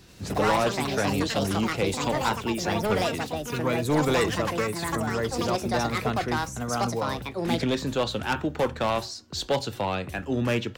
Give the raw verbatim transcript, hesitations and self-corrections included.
to the lives and training of some of the U K's top athletes and coaches, as well as all the latest updates from races up and down the country and around the world. You can listen to us on Apple Podcasts, Spotify, and all major